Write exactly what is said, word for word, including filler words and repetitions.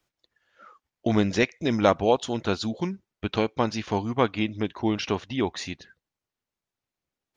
Um Insekten im Labor zu untersuchen, betäubt man sie vorübergehend mit Kohlenstoffdioxid.